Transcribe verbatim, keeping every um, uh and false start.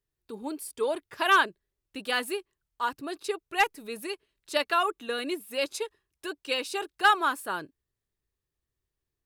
تہنٛد سٹور کھران تکیاز اتھ منٛز چھ پرٛیتھ وز چیک آوٹ لٲنہ زیچھہِ تہٕ کیشر کم آسان۔